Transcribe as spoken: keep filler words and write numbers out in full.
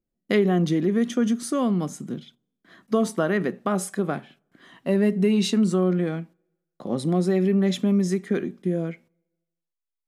Eğlenceli ve çocuksu olmasıdır. Dostlar, evet baskı var. Evet değişim zorluyor. Kozmos evrimleşmemizi körüklüyor.